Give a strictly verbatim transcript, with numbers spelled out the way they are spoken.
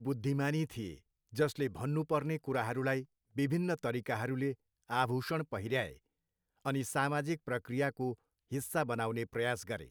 बुद्धिमानी थिए जसले भन्नुपर्ने कुराहरूलाई विभिन्न तरिकाहरूले आभूषण पहिऱ्याए अनि सामाजिक प्रक्रियाको हिस्सा बनाउने प्रयास गरे।